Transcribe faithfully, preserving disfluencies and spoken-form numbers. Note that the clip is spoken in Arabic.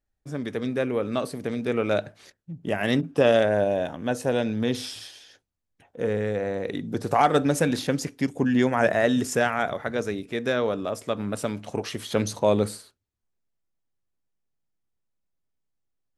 مثلا فيتامين د ولا نقص فيتامين د ولا لا. يعني انت مثلا مش آه، بتتعرض مثلا للشمس كتير كل يوم على الاقل ساعة او حاجة زي كده، ولا اصلا مثلا ما بتخرجش في الشمس خالص؟